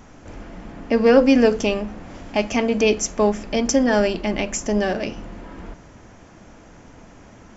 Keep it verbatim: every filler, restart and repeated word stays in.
It will be looking at candidates both internally and externally.